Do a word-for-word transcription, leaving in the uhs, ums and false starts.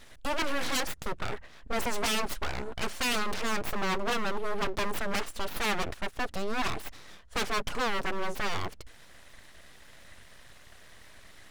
Even her housekeeper, Missus Ravensworth, a fine, handsome old woman who had been Sir Leicester's servant for fifty years, felt her cold and reserved.